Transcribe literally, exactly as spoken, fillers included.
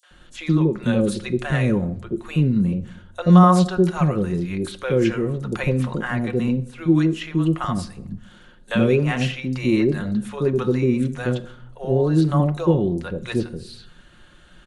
She looked nervously pale, but queenly, and mastered thoroughly the exposure of the painful agony through which she was passing, knowing as she did and fully believed that all is not gold that glitters.